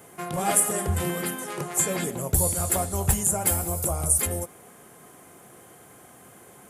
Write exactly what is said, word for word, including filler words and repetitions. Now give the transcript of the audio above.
Pass them vote. So we no come here for no visa and no passport.